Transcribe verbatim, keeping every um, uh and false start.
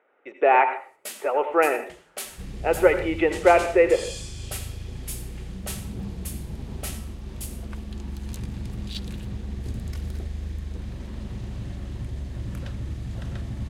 He's back. Tell a friend. That's right, Degens. Proud to say that...